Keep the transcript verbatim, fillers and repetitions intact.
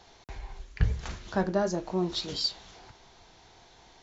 когда закончились